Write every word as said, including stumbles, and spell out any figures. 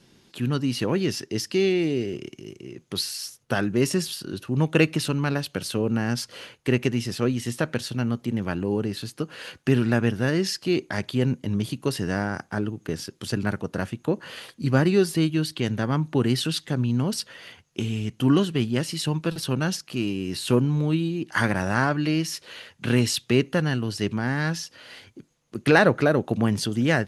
que uno dice, oye, es, es que, eh, pues tal vez es, uno cree que son malas personas, cree que dices, oye, si esta persona no tiene valores o esto, pero la verdad es que aquí en, en México se da algo que es, pues, el narcotráfico, y varios de ellos que andaban por esos caminos, eh, tú los veías y son personas que son muy agradables, respetan a los demás. Claro, claro, como en su día a